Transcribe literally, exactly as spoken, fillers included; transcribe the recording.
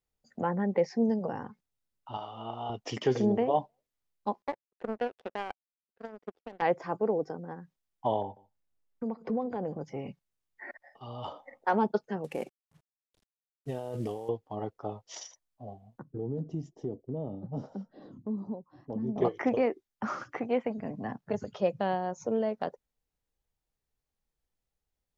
만한데 숨는 거야. 아 들켜주는 근데 거? 어 근데 걔가 그럼 들키면 날 잡으러 오잖아. 어. 그럼 막 도망가는 거지. 아. 나만 쫓아오게. 야 너 뭐랄까 어 로맨티스트였구나. 어 어 난 막 느껴졌어. 그게 그게 생각나. 그래서 걔가 술래가